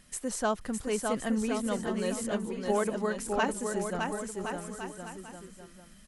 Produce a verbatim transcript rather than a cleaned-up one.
It's the self-complacent unreasonableness of Board of Works classicism.